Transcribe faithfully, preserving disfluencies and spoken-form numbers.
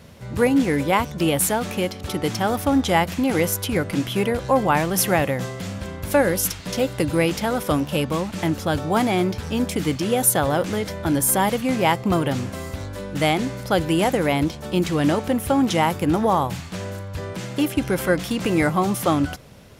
Bring your Y A C D S L kit to the telephone jack nearest to your computer or wireless router. First, take the gray telephone cable and plug one end into the D S L outlet on the side of your Y A C modem. Then, plug the other end into an open phone jack in the wall. If you prefer keeping your home phone